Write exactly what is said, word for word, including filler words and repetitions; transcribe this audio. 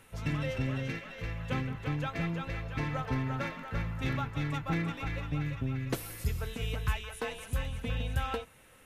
Tivoli, I